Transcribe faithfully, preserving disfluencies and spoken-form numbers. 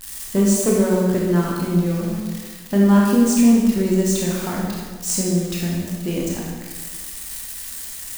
This the girl could not endure, and lacking strength to resist her heart, soon returned to the attack.